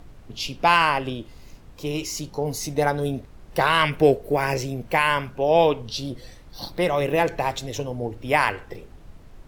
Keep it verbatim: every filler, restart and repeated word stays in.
principali che si considerano in campo o quasi in campo oggi, però in realtà ce ne sono molti altri.